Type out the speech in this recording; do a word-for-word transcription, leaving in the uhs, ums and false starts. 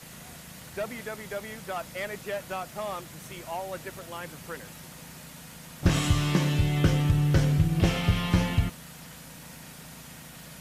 w w w dot anajet dot com to see all the different lines of printers.